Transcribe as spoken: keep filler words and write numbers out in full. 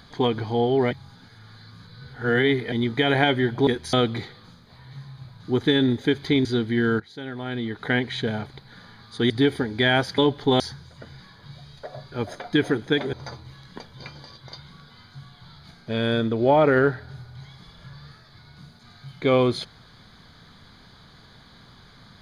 plug hole, right? Hurry, and you've got to have your glit snug within fifteenths of your center line of your crankshaft. So you have different gas glow plugs of different thickness, and the water goes